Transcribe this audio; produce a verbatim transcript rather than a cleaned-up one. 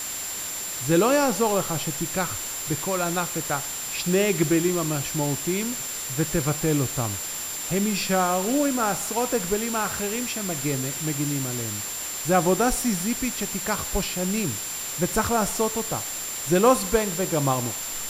זה לא יעזור לך שתיקח בכל ענף את השני הגבלים המשמעותיים ותבטל אותם. הם יישארו עם העשרות הגבלים האחרים שמגינים עליהם. זה עבודה סיזיפית שתיקח פה שנים, וצריך לעשות אותה. זה לא זבנג וגמרנו.